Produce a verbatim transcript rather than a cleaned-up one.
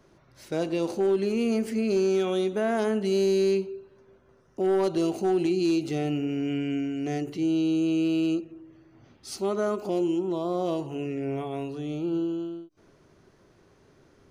فادخلي في عبادي وادخلي جنتي صدق الله العظيم.